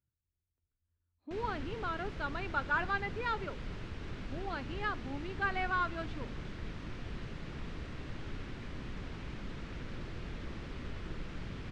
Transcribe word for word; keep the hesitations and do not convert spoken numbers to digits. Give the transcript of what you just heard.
હું અહીં મારો સમય બગાડવા નથી આવ્યો. હું અહીં આ ભૂમિકા લેવા આવ્યો છું.